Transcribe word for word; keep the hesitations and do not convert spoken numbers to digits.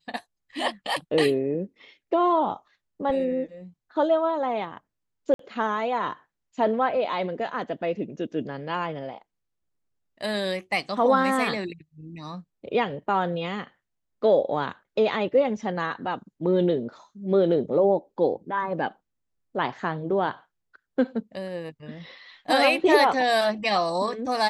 เออ ก็เมัน ออ เขาเรียกว่าอะไรอะ สุดท้ายอะ ฉันว่าเอไอมันก็อาจจะไปถึงจุด ๆ นั้นได้นั่นแหละ เออ แต่ก็เพราคะงว่า ไม่ใช่เร็ว ๆ นี้เนาะ อย่างตอนเนี้ย โกะอะ เอไอก็ยังชนะแบบมือหนึ่ง ค มือหนึ่งโลกโกะได้แบบหลายครั้งด้วย เออ เออ เฮ้ย ทั้ง ๆ ทเี่ธอ แบบ เธอ เดี๋ยวหือ? โทร